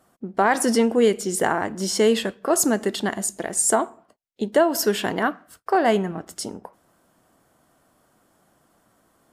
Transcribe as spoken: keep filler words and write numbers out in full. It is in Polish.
Bardzo dziękuję Ci za dzisiejsze kosmetyczne espresso i do usłyszenia w kolejnym odcinku.